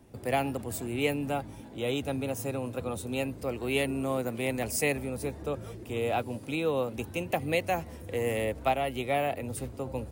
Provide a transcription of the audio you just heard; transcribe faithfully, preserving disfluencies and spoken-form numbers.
esperando por su vivienda, y ahí también hacer un reconocimiento al gobierno y también al Servio, ¿no es cierto?, que ha cumplido distintas metas eh, para llegar, ¿no es cierto?, con